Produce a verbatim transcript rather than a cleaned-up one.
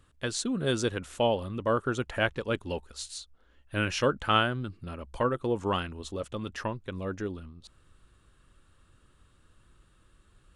As soon as it had fallen, the barkers attacked it like locusts, and in a short time not a particle of rind was left on the trunk and larger limbs.